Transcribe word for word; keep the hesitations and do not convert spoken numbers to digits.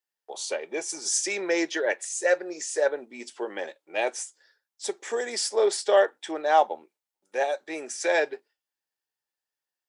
we'll say. This is a C major at seventy-seven beats per minute, and that's it's a pretty slow start to an album. That being said,